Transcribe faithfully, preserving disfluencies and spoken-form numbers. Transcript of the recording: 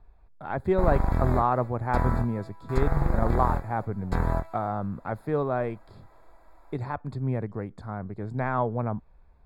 I feel like a lot of what happened to me as a kid, and a lot happened to me. Um, I feel like it happened to me at a great time, because now when I'm